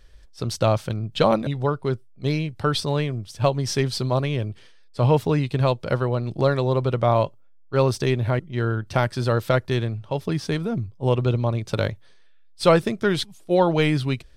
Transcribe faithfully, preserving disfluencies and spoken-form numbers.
some stuff. And John, you work with me personally and help me save some money. And so hopefully you can help everyone learn a little bit about real estate and how your taxes are affected, and hopefully save them a little bit of money today. So I think there's four ways we